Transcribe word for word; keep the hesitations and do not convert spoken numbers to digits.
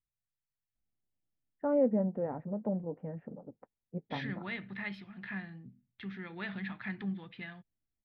商业片对啊，什么动作片什么的，一般是，我般。也不太喜欢看，就是我也很少看动作片，